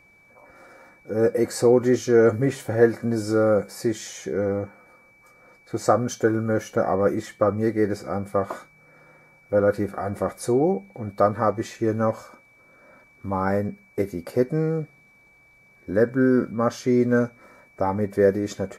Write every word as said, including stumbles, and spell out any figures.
äh, exotische Mischverhältnisse sich äh, zusammenstellen möchte, aber ich bei mir geht es einfach relativ einfach zu. Und dann habe ich hier noch mein Etiketten Labelmaschine. Damit werde ich natürlich